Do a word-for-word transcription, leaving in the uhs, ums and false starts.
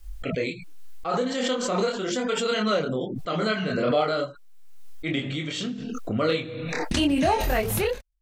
അതിനുശേഷം സമുദ്ര സുരക്ഷാ പരിശോധന എന്നതായിരുന്നു തമിഴ്നാടിന്റെ നിലപാട്. ഇടുക്കി വിഷൻ കുമളി. ഇനി ലോ പ്രൈസിൽ